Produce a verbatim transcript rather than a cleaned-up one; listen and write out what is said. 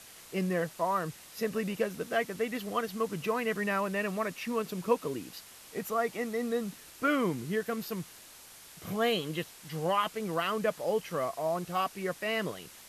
in their farm simply because of the fact that they just want to smoke a joint every now and then and want to chew on some coca leaves. It's like, and, and then, boom, here comes some plane just dropping Roundup Ultra on top of your family.